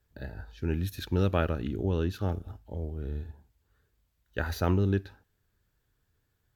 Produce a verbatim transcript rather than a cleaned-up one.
er journalistisk medarbejder i Ordet Israel, og øh, jeg har samlet lidt